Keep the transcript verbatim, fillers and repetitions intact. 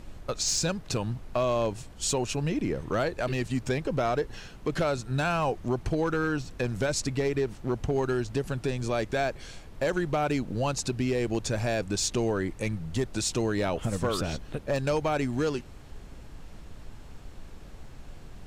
a symptom of social media, right? I mean, if you think about it, because now reporters, investigative reporters, different things like that, everybody wants to be able to have the story and get the story out one hundred percent first. And nobody really